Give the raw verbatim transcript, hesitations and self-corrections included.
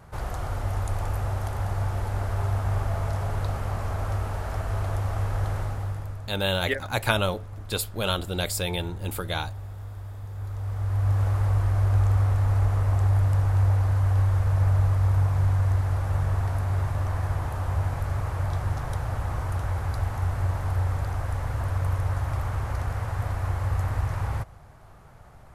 And then I, yeah. I kind of just went on to the next thing and, and forgot.